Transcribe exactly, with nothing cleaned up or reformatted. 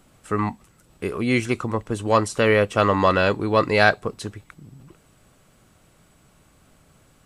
from it will usually come up as one stereo channel mono. We want the output to be